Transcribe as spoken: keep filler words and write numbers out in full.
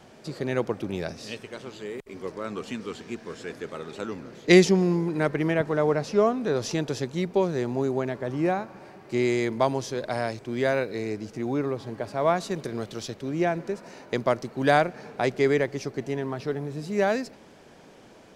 Y genera oportunidades. En este caso se incorporan doscientos equipos este, para los alumnos. Es una primera colaboración de doscientos equipos de muy buena calidad que vamos a estudiar, eh, distribuirlos en Casaballe entre nuestros estudiantes. En particular hay que ver aquellos que tienen mayores necesidades.